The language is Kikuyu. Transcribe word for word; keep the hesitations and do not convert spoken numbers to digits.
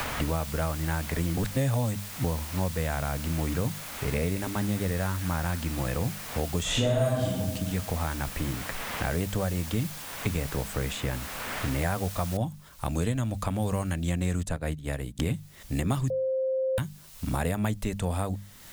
wa brown na green. Ndeho ng'ombe ya rangi mũirũ ĩrĩa ĩrĩ na manyegerera ma rangi mwerũ, hongo cia rangi ũkirie kũhana pink, na rĩtwa rĩngĩ ĩgetwo Fresian. Nĩ ya gũkamwo amu ĩrĩ na mũkamo ũronania nĩ ĩrutaga iria rĩingĩ. Nĩ mahuti marĩa maitĩtwo hau